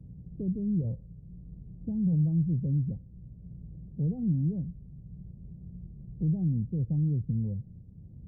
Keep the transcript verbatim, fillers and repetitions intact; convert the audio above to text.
这边有相同方式分享，我让你用，不让你做商业行为。